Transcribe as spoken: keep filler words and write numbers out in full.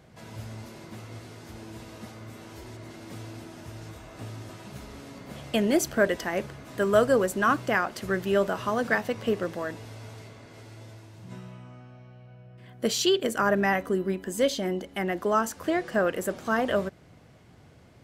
In this prototype, the logo was knocked out to reveal the holographic paperboard. The sheet is automatically repositioned and a gloss clear coat is applied over.